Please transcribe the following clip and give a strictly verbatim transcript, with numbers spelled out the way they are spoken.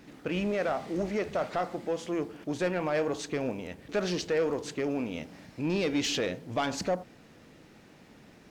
primjera uvjeta kako posluju u zemljama Europske unije. Tržište Europske unije nije više vanjska